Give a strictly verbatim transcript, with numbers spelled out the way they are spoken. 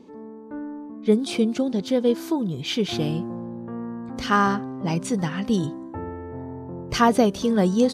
人群中的这位妇女是谁？她来自哪里？她在听了耶